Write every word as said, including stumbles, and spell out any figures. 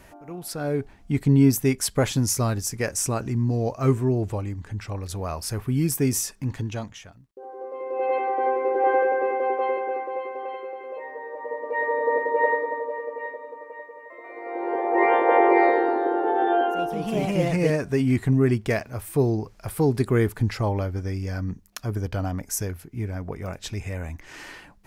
But also you can use the expression slider to get slightly more overall volume control as well. So if we use these in conjunction, so you can hear, hear that you can really get a full a full degree of control over the um, over the dynamics of, you know, what you're actually hearing.